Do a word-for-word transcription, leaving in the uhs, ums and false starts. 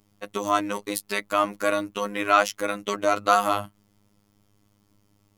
ਮੈਂ ਤੁਹਾਨੂੰ ਇਸ 'ਤੇ ਕੰਮ ਕਰਨ ਤੋਂ ਨਿਰਾਸ਼ ਕਰਨ ਤੋਂ ਡਰਦਾ ਹਾਂ।